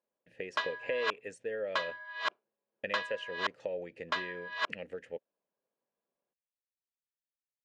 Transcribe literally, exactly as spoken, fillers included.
Facebook, hey, is there a an ancestral recall we can do on virtual